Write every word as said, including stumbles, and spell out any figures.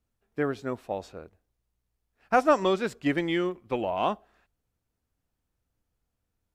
there is no falsehood. Has not Moses given you the law?